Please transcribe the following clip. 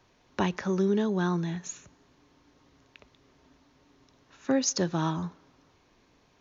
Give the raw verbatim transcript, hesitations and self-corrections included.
by Kaluna Wellness. First of all,